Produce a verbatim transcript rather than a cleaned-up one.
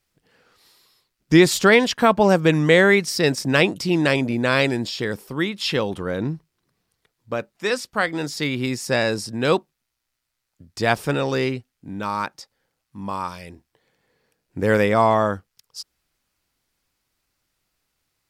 The estranged couple have been married since nineteen ninety-nine and share three children. But this pregnancy, he says, nope, definitely not mine. There they are.